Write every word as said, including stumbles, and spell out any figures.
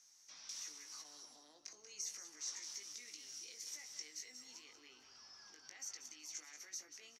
To recall all police from restricted duty, effective immediately. The best of these drivers are being